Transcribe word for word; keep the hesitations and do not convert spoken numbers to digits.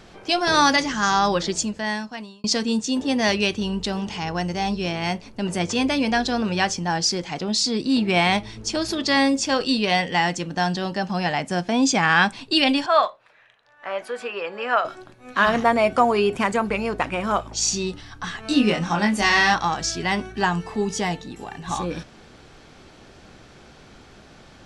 听众朋友大家好，我是庆芬，欢迎您收听今天的乐听中台湾的单元。那么在今天单元当中，那么邀请到的是台中市议员邱素贞邱议员来到节目当中跟朋友来做分享。议员你好。哎，主持人你好，啊，咱的各位听众朋友大家好。是啊，议员吼，咱知影哦，是咱南区这的议员吼。